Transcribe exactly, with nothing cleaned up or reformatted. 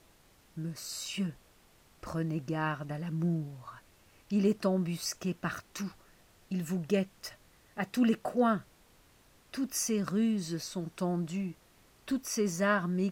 Monsieur, prenez garde à l'amour. Il est embusqué partout. Il vous guette, à tous les coins. Toutes ses ruses sont tendues, toutes ses armes